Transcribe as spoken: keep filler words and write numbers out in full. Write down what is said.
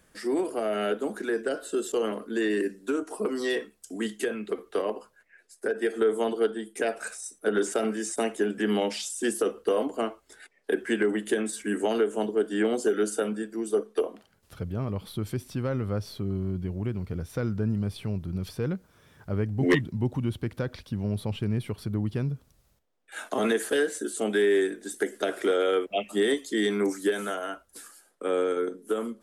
Bonjour, euh, donc les dates, ce sont les deux premiers week-ends d'octobre, c'est-à-dire le vendredi quatre, le samedi cinq et le dimanche six octobre, et puis le week-end suivant, le vendredi onze et le samedi douze octobre. Très bien, alors ce festival va se dérouler donc à la salle d'animation de Neufcelles, avec beaucoup, oui. de, beaucoup de spectacles qui vont s'enchaîner sur ces deux week-ends. En effet, ce sont des, des spectacles variés qui nous viennent... À, Euh, d'un